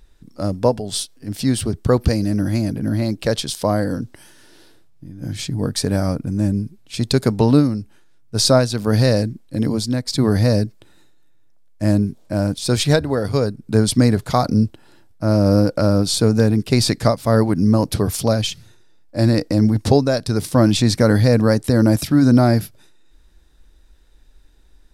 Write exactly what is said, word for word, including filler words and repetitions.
uh, bubbles infused with propane in her hand, and her hand catches fire, and you know she works it out. And then she took a balloon the size of her head, and it was next to her head, and uh, so she had to wear a hood that was made of cotton, uh, uh, so that in case it caught fire, it wouldn't melt to her flesh. And it, and we pulled that to the front, and she's got her head right there, and I threw the knife